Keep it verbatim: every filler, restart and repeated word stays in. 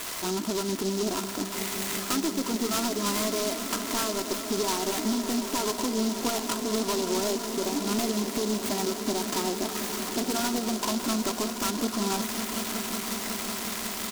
È notevolmente migliorato. Anche se continuavo a rimanere a casa per studiare, non pensavo comunque a dove volevo essere, non ero infelice nello stare a casa, perché non avevo un confronto costante con altri